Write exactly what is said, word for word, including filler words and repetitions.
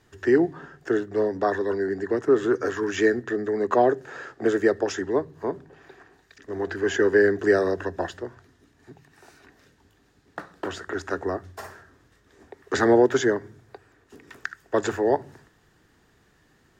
barra dos mil vint-i-quatre, és, és urgent prendre un acord el més aviat possible. Eh? La motivació ve ampliada de la proposta. No sé que està clar. Passem a votació. Vots a favor?